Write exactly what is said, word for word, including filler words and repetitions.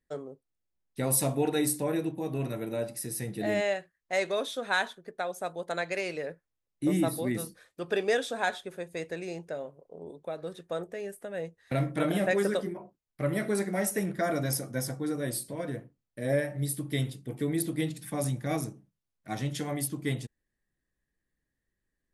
Que é o sabor da história do coador, na verdade, que você sente ali, né? É, é igual o churrasco que tá, o sabor tá na grelha. É o Isso, sabor do, isso. do primeiro churrasco que foi feito ali, então. O coador de pano tem isso também. É Para um mim, a café que você coisa que, toma. para mim, a coisa que mais tem cara dessa, dessa coisa da história é misto quente. Porque o misto quente que tu faz em casa, a gente chama misto quente.